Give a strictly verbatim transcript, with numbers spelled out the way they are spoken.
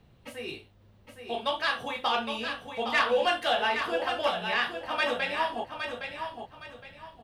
สิผมต้องการคุยตอนนี้ผมอยากรู้มันเกิดอะไรขึ้นทั้งหมดเนี้ยทำไมถึงเป็นในห้องผมทำไมถึงเป็นในห้องผมทำไมถึงเป็นในห้องผม